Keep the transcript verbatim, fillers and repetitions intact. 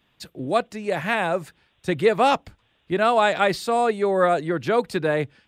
what do you have to give up? You know, I, I saw your uh, your joke today.